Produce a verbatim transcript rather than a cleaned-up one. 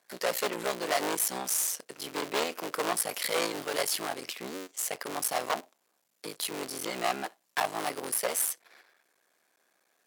tout à fait le jour de la naissance du bébé qu'on commence à créer une relation avec lui. Ça commence avant, et tu me disais même avant la grossesse.